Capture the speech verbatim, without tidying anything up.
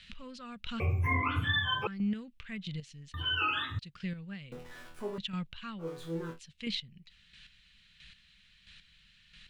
Pose our power, find no prejudices to clear away, for which our powers were not sufficient.